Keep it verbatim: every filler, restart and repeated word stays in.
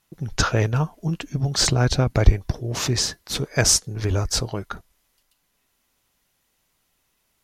Jugendtrainer und Übungsleiter bei den Profis zu Aston Villa zurück.